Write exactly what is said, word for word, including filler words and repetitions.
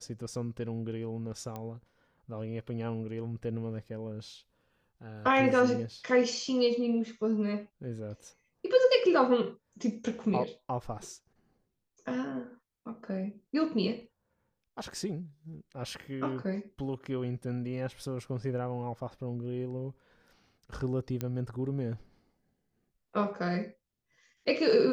a situação de ter um grilo na sala, de alguém apanhar um grilo, meter numa daquelas uh, ah, aquelas caixinhas minúsculas, não é? Exato. E depois o que é que lhe davam, tipo, para comer? Al- alface. Ah, ok. E ele comia? Acho que sim. Acho que, okay. Pelo que eu entendi, as pessoas consideravam alface para um grilo relativamente gourmet. Ok. É que